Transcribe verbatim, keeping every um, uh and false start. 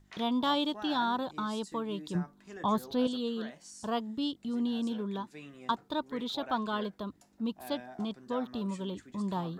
രണ്ടായിരത്തി ആറ് ആയപ്പോഴേക്കും ഓസ്ട്രേലിയയിൽ റഗ്ബി യൂണിയനിലുള്ള അത്ര പുരുഷ പങ്കാളിത്തം മിക്സഡ് നെറ്റ്ബോൾ ടീമുകളിൽ ഉണ്ടായി.